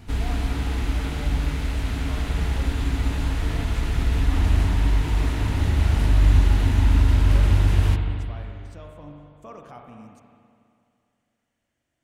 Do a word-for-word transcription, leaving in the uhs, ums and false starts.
Via your cell phone, photocopying